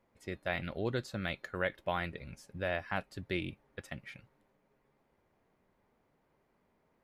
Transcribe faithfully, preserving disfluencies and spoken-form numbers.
that in order to make correct bindings, there had to be a tension.